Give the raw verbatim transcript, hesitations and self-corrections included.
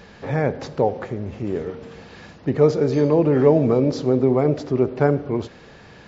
head talking here. Because as you know, the Romans, when they went to the temples,